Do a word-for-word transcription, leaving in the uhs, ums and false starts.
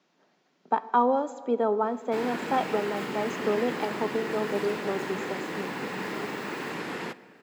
but ours be the one standing aside when my friends donate and hoping nobody notices me.